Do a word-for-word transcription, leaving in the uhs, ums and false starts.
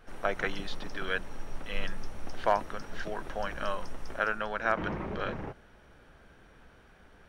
like I used to do it in Falcon four point oh. I don't know what happened, but